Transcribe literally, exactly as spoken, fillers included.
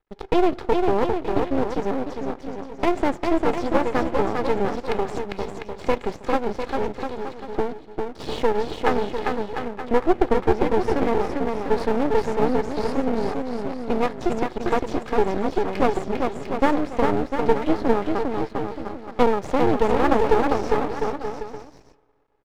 Électropole hypnotisante. Elle s'inspire des diverses influences de musique classique, telles que Stravinsky ou Kishori. Le groupe est composé de Sonali, de son nom de scène Sonali, une artiste qui pratique de la musique classique d'Hindustani depuis son enfance. Elle enseigne également la danse.